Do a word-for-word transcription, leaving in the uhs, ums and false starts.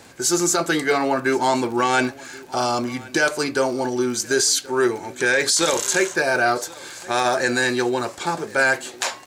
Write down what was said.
This isn't something you're going to want to do on the run. Um, you definitely don't want to lose this screw, okay? So take that out, uh, and then you'll want to pop it back